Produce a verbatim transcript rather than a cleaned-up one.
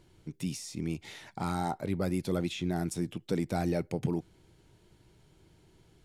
ha ribadito la vicinanza di tutta l'Italia al popolo